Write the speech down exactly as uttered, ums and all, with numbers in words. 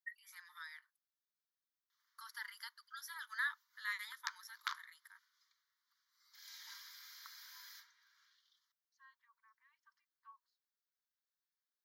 Analicemos, a ver. Costa Rica, ¿tú conoces alguna playa famosa de Costa Rica? O sea, yo creo que he visto TikToks.